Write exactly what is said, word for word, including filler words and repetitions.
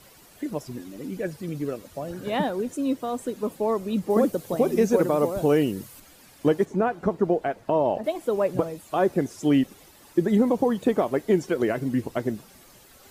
People fall asleep in a minute. You guys have seen me do it on the plane. Yeah, we've seen you fall asleep before we board what, the plane. What is it about a plane? Like, it's not comfortable at all. I think it's the white noise. I can sleep even before you take off. Like, instantly, I can be. I can